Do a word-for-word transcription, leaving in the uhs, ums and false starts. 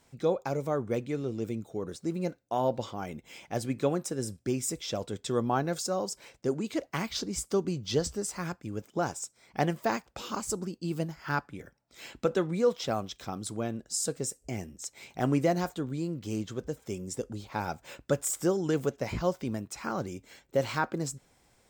go out of our regular living quarters, leaving it all behind as we go into this basic shelter to remind ourselves that we could actually still be just as happy with less, and in fact, possibly even happier. But the real challenge comes when Sukkot ends, and we then have to re-engage with the things that we have, but still live with the healthy mentality that happiness